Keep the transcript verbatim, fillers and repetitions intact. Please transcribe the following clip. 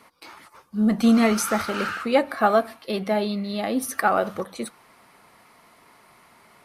მდინარის სახელი ჰქვია ქალაქ კედაინიაის კალათბურთის გუნდს.